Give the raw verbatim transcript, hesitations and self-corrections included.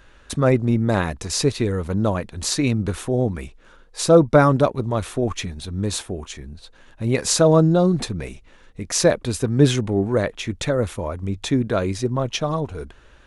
It made me mad to sit here of a night and see him before me, so bound up with my fortunes and misfortunes, and yet so unknown to me, except as the miserable wretch who terrified me two days in my childhood.